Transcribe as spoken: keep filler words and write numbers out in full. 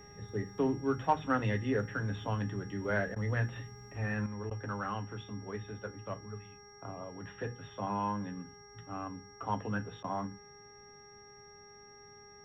So we're tossing around the idea of turning this song into a duet, and we went and we're looking around for some voices that we thought really uh, would fit the song and um, complement the song.